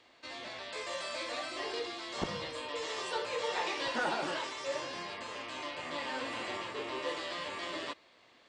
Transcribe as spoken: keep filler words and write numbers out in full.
Some people recognize that.